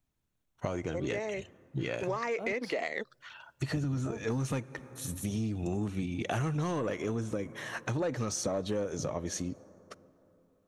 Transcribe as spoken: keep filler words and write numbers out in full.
Probably gonna be Endgame. Yeah. Why what? Endgame? Because it was it was like the movie. I don't know. Like it was like I feel like nostalgia is obviously